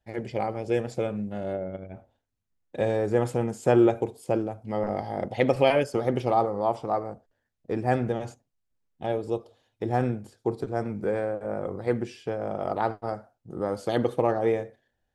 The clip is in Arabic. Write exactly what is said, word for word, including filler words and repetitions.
ما بحبش العبها زي مثلا آه، آه، زي مثلا السله، كره السله ما بحب اتفرج عليها بس ما بحبش العبها، ما بعرفش العبها. الهاند مثلا. ايوه بالظبط. الهاند، كره الهاند آه، ما بحبش آه، العبها بس بحب اتفرج عليها.